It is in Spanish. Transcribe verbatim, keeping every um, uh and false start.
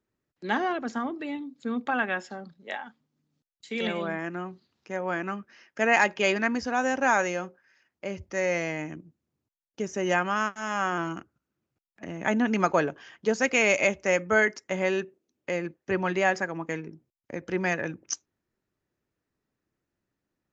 Nada, la pasamos bien. Fuimos para la casa, ya. Chile. Qué bueno, qué bueno. Pero aquí hay una emisora de radio, este, que se llama, eh, ay no, ni me acuerdo. Yo sé que este Bert es el, el primordial, o sea, como que el, el primer, el,